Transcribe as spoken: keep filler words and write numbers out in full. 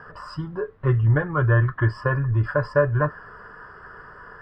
L'abside est du même modèle que celle des façades latérales.